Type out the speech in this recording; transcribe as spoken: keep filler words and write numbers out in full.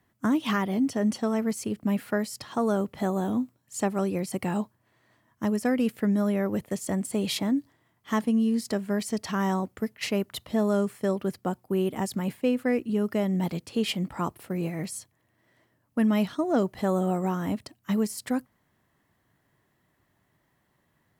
I hadn't until I received my first Hello pillow several years ago. I was already familiar with the sensation, having used a versatile brick-shaped pillow filled with buckwheat as my favorite yoga and meditation prop for years. When my Hello pillow arrived, I was struck